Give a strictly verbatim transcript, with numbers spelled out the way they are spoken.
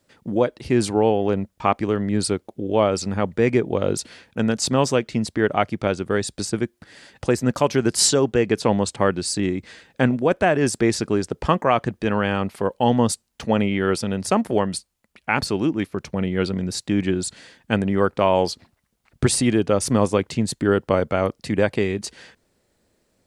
what his role in popular music was and how big it was, and that Smells Like Teen Spirit occupies a very specific place in the culture that's so big it's almost hard to see. And what that is basically is the punk rock had been around for almost twenty years, and in some forms absolutely for twenty years. I mean, the Stooges and the New York Dolls preceded uh, Smells Like Teen Spirit by about two decades.